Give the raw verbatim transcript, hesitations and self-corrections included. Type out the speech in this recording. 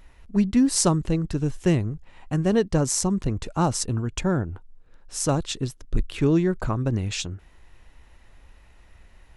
We do something to the thing, and then it does something to us in return. Such is the peculiar combination.